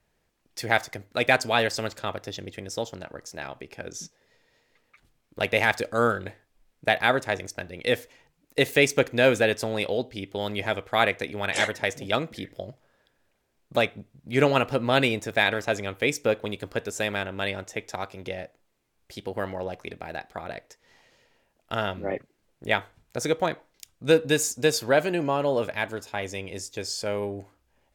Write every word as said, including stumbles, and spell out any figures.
to have to comp- like that's why there's so much competition between the social networks now, because like they have to earn that advertising spending. If if Facebook knows that it's only old people and you have a product that you want to advertise to young people, like you don't want to put money into advertising on Facebook when you can put the same amount of money on TikTok and get people who are more likely to buy that product. Um, right. Yeah, that's a good point. The this this revenue model of advertising is just so